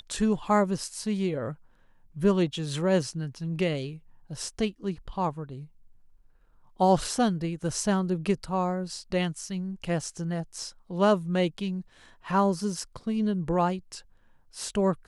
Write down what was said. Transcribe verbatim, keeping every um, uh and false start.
two harvests a year, villages resonant and gay, a stately poverty. All Sunday the sound of guitars, dancing, castanets, love-making, houses clean and bright, stork